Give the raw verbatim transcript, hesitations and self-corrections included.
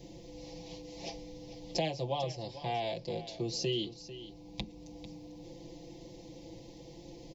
That was hard to see.